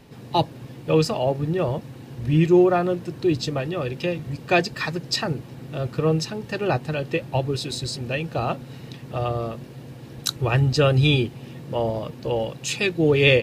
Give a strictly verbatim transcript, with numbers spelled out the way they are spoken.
up. 여기서 up은요, 위로라는 뜻도 있지만요, 이렇게 위까지 가득 찬 어, 그런 상태를 나타낼 때 up을 쓸 수 있습니다. 그러니까 어, 완전히 뭐 또 최고의